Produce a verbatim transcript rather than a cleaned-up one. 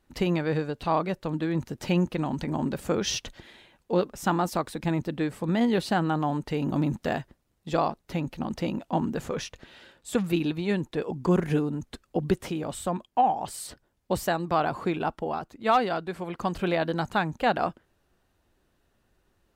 någonting överhuvudtaget om du inte tänker någonting om det först. Och samma sak så kan inte du få mig att känna någonting om inte jag tänker någonting om det först. Så vill vi ju inte gå runt och bete oss som as. Och sen bara skylla på att ja, ja, du får väl kontrollera dina tankar då.